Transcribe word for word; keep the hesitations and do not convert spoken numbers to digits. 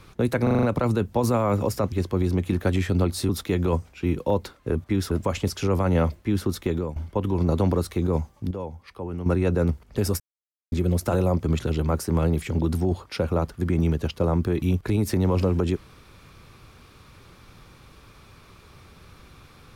No i tak naprawdę poza ostatnich jest powiedzmy kilkadziesiąt ulic Piłsudskiego, czyli od Piłsud, właśnie skrzyżowania Piłsudskiego, Podgórna, Dąbrowskiego do szkoły numer jeden. To jest gdzie będą stare lampy. Myślę, że maksymalnie w ciągu dwóch, trzech lat wymienimy też te lampy i Krynicy nie można już będzie